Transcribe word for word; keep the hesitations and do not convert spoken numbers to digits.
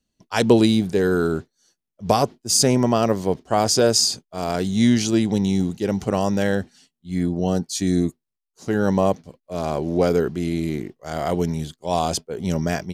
I believe they're about the same amount of a process. Uh, usually when you get them put on there, you want to clear them up, uh, whether it be, I wouldn't use gloss, but, you know, matte